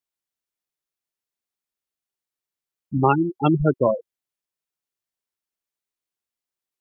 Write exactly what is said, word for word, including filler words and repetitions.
Mae'n anhygoel.